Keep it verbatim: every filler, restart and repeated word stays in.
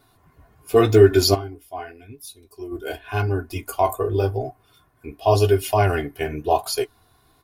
Further design refinements include a hammer decocker level and positive firing pin block safety.